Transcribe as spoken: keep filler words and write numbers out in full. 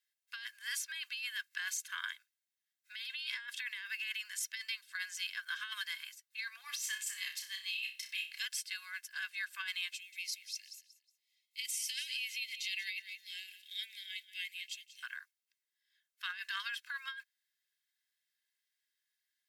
but this may be the best time. Maybe after navigating the spending frenzy of the holidays, you're more sensitive to the need to be good stewards of your financial resources. It's so easy to generate a load of online financial clutter. five dollars per month?